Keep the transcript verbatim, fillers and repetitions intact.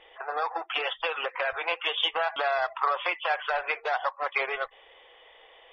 نمو پێشتر لە کابینەی پێشیدا لە پرۆسەی چاکسازیدا حکومەتێری